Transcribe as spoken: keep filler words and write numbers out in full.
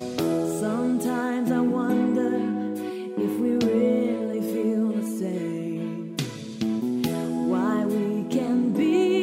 Sometimes I wonder if we really feel the same. Why we can be